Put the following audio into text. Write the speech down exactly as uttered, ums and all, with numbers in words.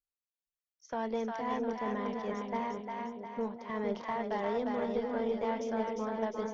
سالم‌تر، متمرکزتر، محتمل‌تر برای ماندگاری در سازمان و به